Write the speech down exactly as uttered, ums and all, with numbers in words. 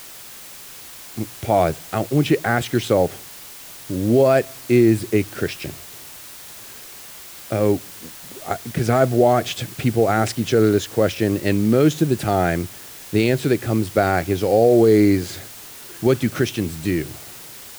Pause. I want you to ask yourself, what is a Christian? Oh, because I've watched people ask each other this question, and most of the time, the answer that comes back is always, what do Christians do?